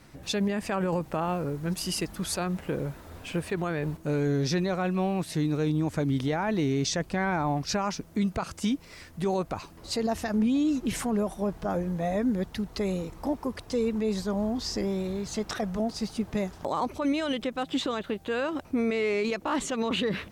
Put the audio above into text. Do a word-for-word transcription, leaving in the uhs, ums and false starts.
J'aime bien faire le repas, euh, même si c'est tout simple, euh, je le fais moi-même. Euh, généralement, c'est une réunion familiale et chacun a en charge une partie du repas. C'est la famille, ils font leur repas eux-mêmes, tout est concocté maison, c'est, c'est très bon, c'est super. En premier, on était parti sur un traiteur, mais il n'y a pas assez à manger.